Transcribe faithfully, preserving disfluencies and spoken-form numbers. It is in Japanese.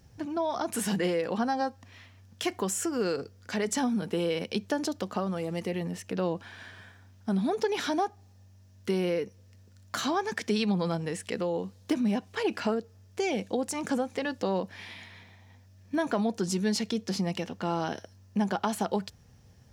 の暑さでお花が結構すぐ枯れちゃうので一旦ちょっと買うのをやめてるんですけど、あの本当に花って買わなくていいものなんですけど、でもやっぱり買ってお家に飾ってるとなんかもっと自分シャキッとしなきゃとか、なんか朝起き